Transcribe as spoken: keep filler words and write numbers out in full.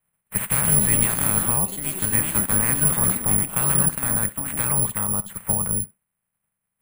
Gestatten Sie mir also, diese Liste zu lesen und vom Parlament eine Stellungnahme zu fordern.